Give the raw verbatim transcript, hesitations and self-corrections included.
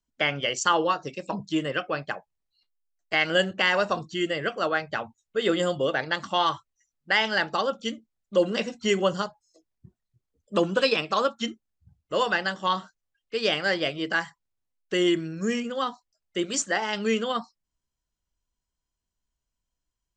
càng dạy sâu á, thì cái phần chia này rất quan trọng. Càng lên cao cái phần chia này rất là quan trọng. Ví dụ như hôm bữa bạn đăng kho, đang làm toán lớp chín, đụng ngay phép chia quên hết, đụng tới cái dạng toán lớp chín, đúng không bạn? Đăng kho cái dạng đó là dạng gì ta? Tìm nguyên đúng không? Tìm x đã a nguyên đúng không?